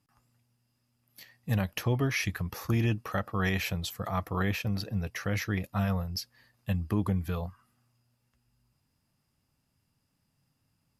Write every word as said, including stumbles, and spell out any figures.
In October she completed preparations for operations in the Treasury Islands and Bougainville.